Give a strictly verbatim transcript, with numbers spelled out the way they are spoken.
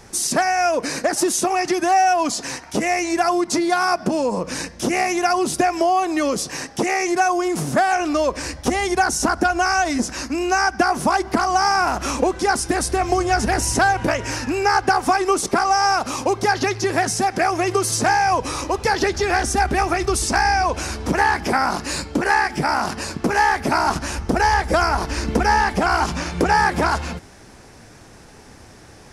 Céu, esse som é de Deus. Quem irá o diabo? Quem irá os demônios? Quem irá o inferno? Quem irá Satanás? Nada vai calar o que as testemunhas recebem. Nada vai nos calar. O que a gente recebeu vem do céu. O que a gente recebeu vem do céu. Prega, prega, prega, prega, prega, prega.